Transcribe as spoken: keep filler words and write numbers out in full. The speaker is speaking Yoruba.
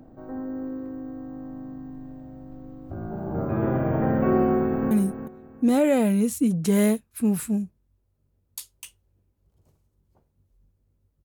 mẹ́rẹ̀ẹ̀rin sì jẹ́ funfun.